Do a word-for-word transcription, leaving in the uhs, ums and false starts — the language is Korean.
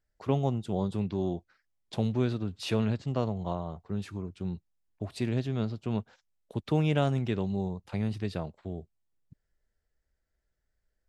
그런 거는 좀 어느 정도 정부에서도 지원을 해준다던가 그런 식으로 좀 복지를 해주면서 좀 고통이라는 게 너무 당연시되지 않고